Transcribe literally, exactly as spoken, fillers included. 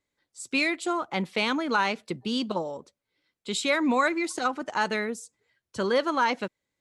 spiritual and family life to be bold, to share more of yourself with others, to live a life of